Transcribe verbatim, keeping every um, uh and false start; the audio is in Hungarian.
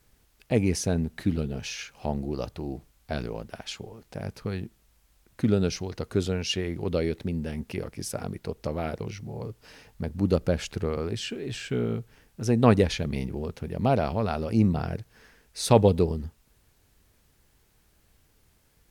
egészen különös hangulatú előadás volt. Tehát, hogy különös volt a közönség, odajött mindenki, aki számított a városból, meg Budapestről, és, és ez egy nagy esemény volt, hogy a Mára halála immár szabadon